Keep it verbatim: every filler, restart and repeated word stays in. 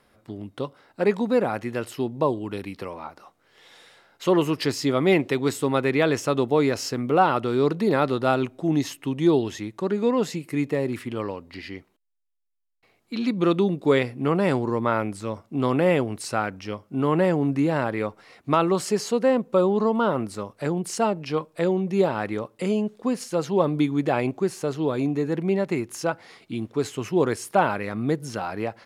appunto, recuperati dal suo baule ritrovato. Solo successivamente questo materiale è stato poi assemblato e ordinato da alcuni studiosi con rigorosi criteri filologici. Il libro dunque non è un romanzo, non è un saggio, non è un diario, ma allo stesso tempo è un romanzo, è un saggio, è un diario, e in questa sua ambiguità, in questa sua indeterminatezza, in questo suo restare a mezz'aria,